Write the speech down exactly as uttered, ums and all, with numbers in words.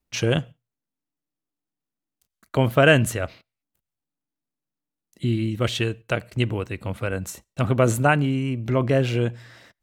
Czy konferencja. I właśnie tak nie było tej konferencji. Tam chyba znani blogerzy